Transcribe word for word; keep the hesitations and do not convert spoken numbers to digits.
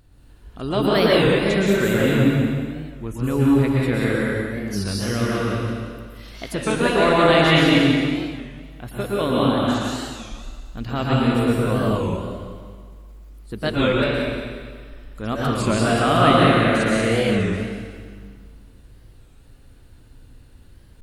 A lovely picture frame with no picture in the centre of it. It's about organising a football match and having a football. It's a bit like going up to the South Valley.